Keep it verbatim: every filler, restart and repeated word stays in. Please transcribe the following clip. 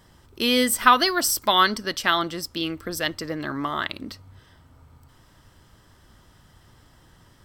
is how they respond to the challenges being presented in their mind.